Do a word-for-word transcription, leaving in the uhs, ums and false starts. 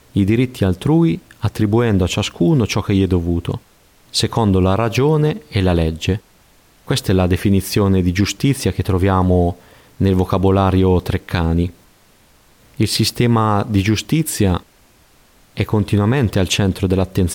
i diritti altrui attribuendo a ciascuno ciò che gli è dovuto, secondo la ragione e la legge. Questa è la definizione di giustizia che troviamo nel vocabolario Treccani. Il sistema di giustizia è continuamente al centro dell'attenzione